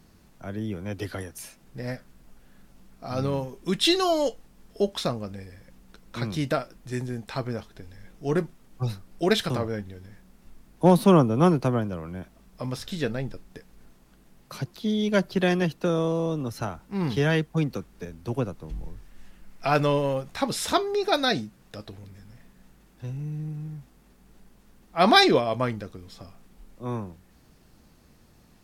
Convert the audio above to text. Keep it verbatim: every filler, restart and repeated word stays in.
あれいいよね、でかいやつね。あの、うん、うちの奥さんがね柿だ、うん、全然食べなくてね、俺、うん、俺しか食べないんだよね。あ、そうなんだ。なんで食べないんだろうね。あんま好きじゃないんだって。柿が嫌いな人のさ、うん、嫌いポイントってどこだと思う？あの多分酸味がないだと思うんだよね。へー。甘いは甘いんだけどさ、うん、